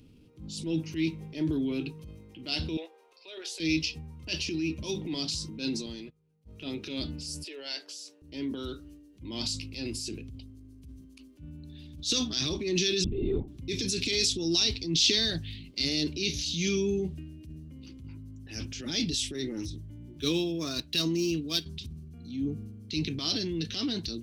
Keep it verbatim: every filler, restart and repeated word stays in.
smoke tree, amberwood, tobacco, clarisage, patchouli, oak moss, benzoin, tonka, styrax, amber, musk, and civet. So I hope you enjoyed this video. If it's the case, well, like and share. And if you have tried this fragrance, go uh, tell me what you think about it in the comment.